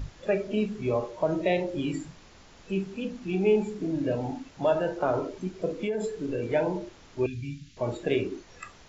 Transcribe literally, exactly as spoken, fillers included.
attractive your content is, if it remains in the mother tongue, it appears to the young will be constrained.